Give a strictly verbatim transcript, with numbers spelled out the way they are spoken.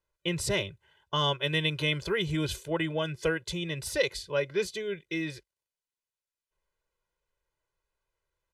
insane. Um, and then in game three, he was forty-one, thirteen, and six. Like, this dude is